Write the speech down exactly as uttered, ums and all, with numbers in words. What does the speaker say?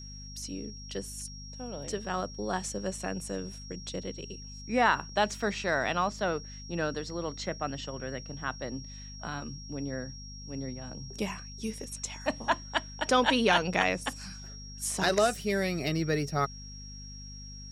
you just totally develop less of a sense of rigidity. Yeah, that's for sure. And also, you know, there's a little chip on the shoulder that can happen um, when you're when you're young. Yeah, youth is terrible. Don't be young, guys. Sucks. I love hearing anybody talk